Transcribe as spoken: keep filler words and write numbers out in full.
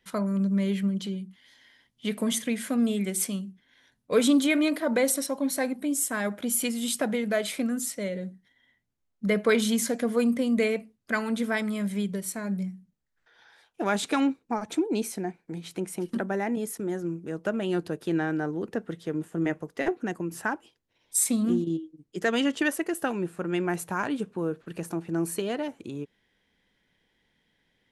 falando mesmo de, de construir família, assim. Hoje em dia, minha cabeça só consegue pensar, eu preciso de estabilidade financeira. Depois disso é que eu vou entender pra onde vai minha vida, sabe? Eu acho que é um ótimo início, né? A gente tem que sempre trabalhar nisso mesmo. Eu também, eu tô aqui na, na luta, porque eu me formei há pouco tempo, né? Como tu sabe. Sim, E, e também já tive essa questão. Me formei mais tarde por, por questão financeira. E